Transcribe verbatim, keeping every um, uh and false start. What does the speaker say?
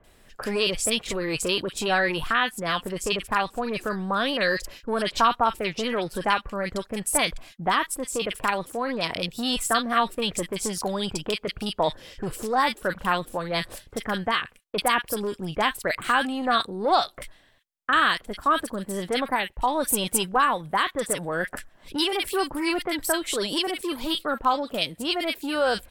create a sanctuary state, which he already has now for the state of California for minors who want to chop off their genitals without parental consent. That's the state of California, and he somehow thinks that this is going to get the people who fled from California to come back. It's absolutely desperate. How do you not look at the consequences of Democratic policy and see, wow, that doesn't work? Even if you agree with them socially, even if you hate Republicans, even if you have